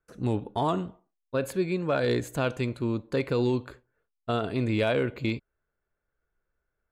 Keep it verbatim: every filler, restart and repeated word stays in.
move on. Let's begin by starting to take a look uh, in the hierarchy.